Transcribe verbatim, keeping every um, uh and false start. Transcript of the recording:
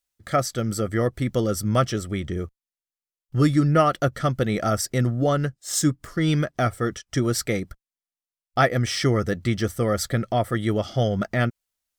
the customs of your people as much as we do, will you not accompany us in one supreme effort to escape? I am sure that Dejothoros can offer you a home and